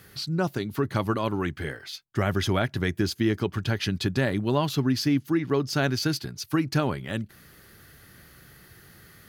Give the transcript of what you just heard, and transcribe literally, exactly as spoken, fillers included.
It's nothing for covered auto repairs. Drivers who activate this vehicle protection today will also receive free roadside assistance, free towing, and